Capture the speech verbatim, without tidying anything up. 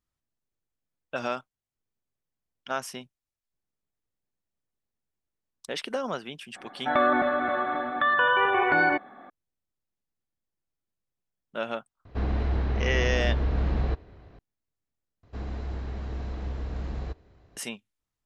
Aham. Ah, sim. Acho que dá umas vinte, vinte e pouquinho. Aham. É. Sim.